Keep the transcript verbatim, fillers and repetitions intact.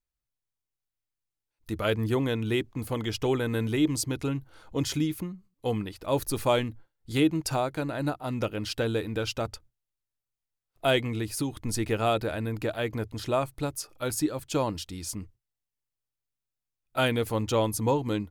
Die beiden Jungen lebten von gestohlenen Lebensmitteln und schliefen, um nicht aufzufallen, jeden Tag an einer anderen Stelle in der Stadt. Eigentlich suchten sie gerade einen geeigneten Schlafplatz, als sie auf John stießen. Eine von Johns Murmeln